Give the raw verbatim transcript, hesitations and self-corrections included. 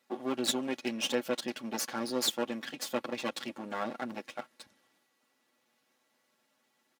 wurde somit in Stellvertretung des Kaisers vor dem Kriegsverbrechertribunal angeklagt.